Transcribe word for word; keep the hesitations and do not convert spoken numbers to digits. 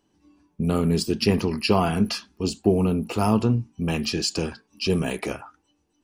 Known as the Gentle Giant, was born in Plowden, Manchester, Jamaica.